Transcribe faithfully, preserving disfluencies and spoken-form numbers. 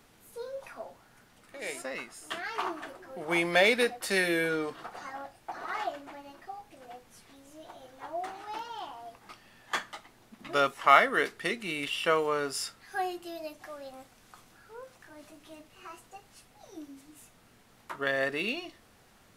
Seis. We made it to the pirate piggy. Show us how are you doing it going? I'm going to get past the trees. Ready?